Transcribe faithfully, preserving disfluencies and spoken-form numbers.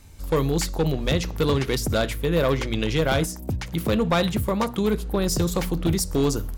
Formou-se como médico pela Universidade Federal de Minas Gerais e foi no baile de formatura que conheceu sua futura esposa,